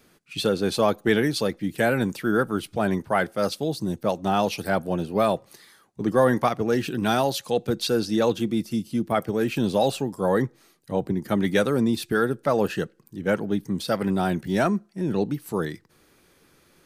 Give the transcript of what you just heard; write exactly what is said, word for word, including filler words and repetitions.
She says they saw communities like Buchanan and Three Rivers planning pride festivals, and they felt Niles should have one as well. With a growing population in Niles, Colpitt says the L G B T Q population is also growing. They're hoping to come together in the spirit of fellowship. The event will be from seven to nine p.m., and it'll be free.